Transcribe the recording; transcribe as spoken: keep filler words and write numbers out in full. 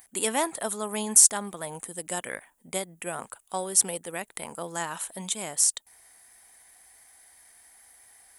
The event of Lorraine stumbling through the gutter, dead drunk, always made the rectangle laugh and jest.